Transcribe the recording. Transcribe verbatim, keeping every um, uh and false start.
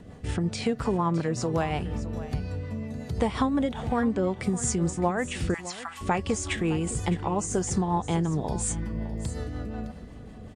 from two kilometers away. The helmeted hornbill consumes large fruits from ficus trees and also small animals.